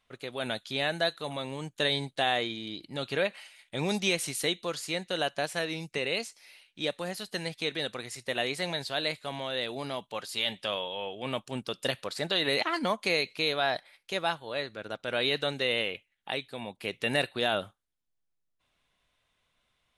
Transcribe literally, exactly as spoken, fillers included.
Porque bueno, aquí anda como en un treinta y, no, quiero ver, en un dieciséis por ciento la tasa de interés y ya pues esos tenés que ir viendo, porque si te la dicen mensual es como de uno por ciento o uno punto tres por ciento y le dices, ah, no, que, que va, qué bajo es, ¿verdad? Pero ahí es donde hay como que tener cuidado.